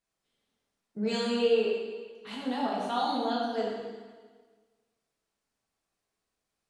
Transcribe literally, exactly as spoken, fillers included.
really I don't know, I fell in love with